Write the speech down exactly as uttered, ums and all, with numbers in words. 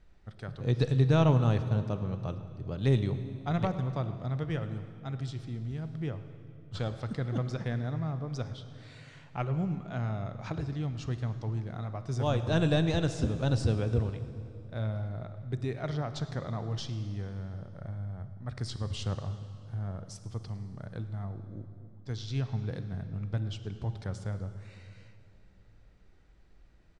ميركاتو. اللي داره ونايف كان يطالب بمطالب ديبالا ليه اليوم؟ انا بعدني مطالب، انا ببيعه اليوم، انا بيجي في مية ببيعه. شاب فكرني بمزح يعني، انا ما بمزحش. على العموم آه حلقه اليوم شوي كانت طويله، انا بعتذر وايد، انا لاني انا السبب انا السبب اعذروني. آه بدي ارجع اتشكر انا اول شيء آه مركز شباب الشارقه آه استضافتهم لنا وتشجيعهم لنا انه نبلش بالبودكاست هذا.